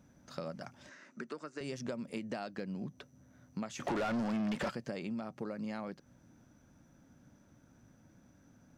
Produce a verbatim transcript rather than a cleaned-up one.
חרדה. בתוך הזה יש גם דאגנות, מה שכולנו, אם ניקח את האמא הפולניה או את